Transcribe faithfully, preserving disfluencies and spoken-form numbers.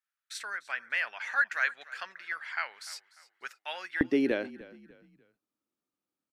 store it by mail. A hard drive will come to your house with all your data.